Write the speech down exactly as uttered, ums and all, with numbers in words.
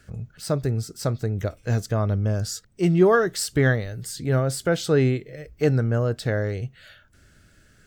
Something's something go- has gone amiss. In your experience, you know, especially in the military,